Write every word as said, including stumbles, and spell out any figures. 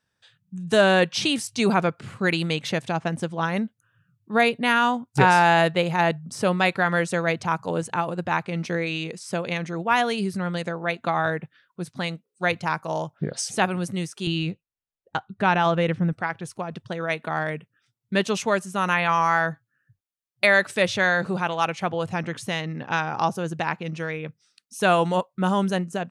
The Chiefs do have a pretty makeshift offensive line right now. Yes. Uh, they had, so Mike Remmers, their right tackle, was out with a back injury. So Andrew Wiley, who's normally their right guard, was playing right tackle. Yes. Stefan Wisniewski got elevated from the practice squad to play right guard. Mitchell Schwartz is on I R. Eric Fisher, who had a lot of trouble with Hendrickson, uh, also has a back injury. So Mo- Mahomes ends up